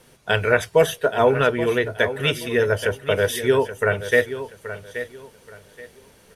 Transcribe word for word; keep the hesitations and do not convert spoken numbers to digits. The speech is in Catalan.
En resposta a una violenta crisi de desesperació, Francesc